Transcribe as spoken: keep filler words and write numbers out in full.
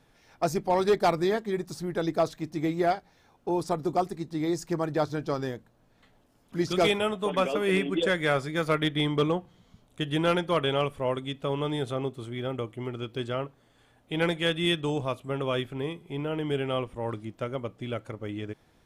ਅਸੀਂ ਅਪੋਲੋਜਾਈਜ਼ ਕਰਦੇ ਹਾਂ ਕਿ ਜਿਹੜੀ ਤਸਵੀਰ ਟੈਲੀਕਾਸਟ ਕੀਤੀ ਗਈ ਹੈ ਉਹ ਸਾਡੇ ਤੋਂ ਗਲਤ ਕੀਤੀ ਗਈ, ਇਸ ਖੇਮਾ ਨੂੰ ਜਾਣਨਾ ਚਾਹੁੰਦੇ ਹਾਂ ਪਲੀਜ਼। ਕਿਉਂਕਿ ਇਹਨਾਂ ਨੂੰ ਤਾਂ ਬਸ ਇਹੀ ਪੁੱਛਿਆ ਗਿਆ ਸੀਗਾ ਸਾਡੀ ਟੀਮ ਵੱਲੋਂ ਕਿ ਜਿਨ੍ਹਾਂ ਨੇ ਤੁਹਾਡੇ ਨਾਲ ਫਰਾਡ ਕੀਤਾ ਉਹਨਾਂ ਦੀਆਂ ਸਾਨੂੰ ਤਸਵੀਰਾਂ ਡਾਕੂਮੈਂਟ ਦਿੱਤੇ ਜਾਣ। ਇਹਨਾਂ ਨੇ ਕਿਹਾ ਜੀ ਇਹ ਦੋ ਹਸਬੈਂਡ ਵਾਈਫ ਨੇ, ਇਹਨਾਂ ਨੇ ਮੇਰੇ ਨਾਲ ਫਰਾਡ ਕੀਤਾ ਗਾ ਬੱਤੀ ਲੱਖ ਰੁਪਈਏ ਦੇ।